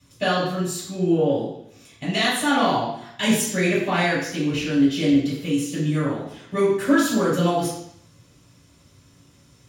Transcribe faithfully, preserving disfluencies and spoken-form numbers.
expelled from school. And that's not all. I sprayed a fire extinguisher in the gym and defaced a mural, wrote curse words on all the